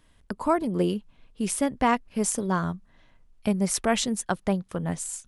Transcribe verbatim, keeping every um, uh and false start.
Accordingly, he sent back his salam and expressions of thankfulness.